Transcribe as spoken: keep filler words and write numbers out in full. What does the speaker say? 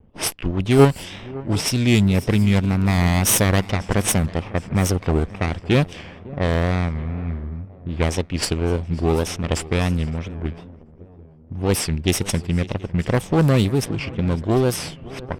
студию, усиление примерно на сорок процентов на звуковой карте. Я записываю голос на расстоянии, может быть, восемь-десять сантиметров от микрофона, и вы слышите мой голос спокойно.